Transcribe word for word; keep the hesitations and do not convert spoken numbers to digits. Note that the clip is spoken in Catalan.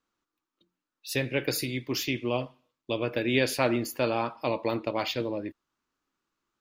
Sempre que sigui possible, la bateria s'ha d'instal·lar a la planta baixa de l'edifici.